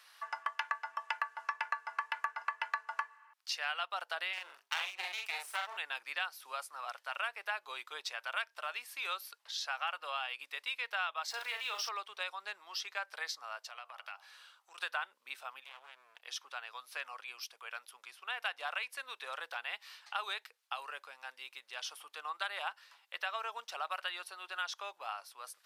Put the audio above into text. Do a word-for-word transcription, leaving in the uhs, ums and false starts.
Txalapartaren airerik ezagunenak dira Zuaznabartarrak eta Goikoetxeatarrak tradizioz sagardoa egitetik eta baserriari oso lotuta egon den musika tresna da txalaparta. Urtetan, bi familia hauen eskutan egon zen horri eusteko erantzunkizuna eta jarraitzen dute horretan, eh? Hauek aurrekoengandik jaso zuten ondarea eta gaur egun txalaparta jotzen duten askok, ba, Zuaz,